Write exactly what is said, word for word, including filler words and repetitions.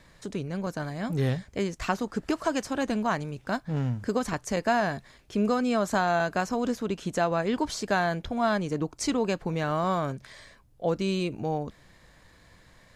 수도 있는 거잖아요. 예. 근데 다소 급격하게 철회된 거 아닙니까? 음. 그거 자체가 김건희 여사가 서울의 소리 기자와 일곱 시간 통화한 이제 녹취록에 보면 어디 뭐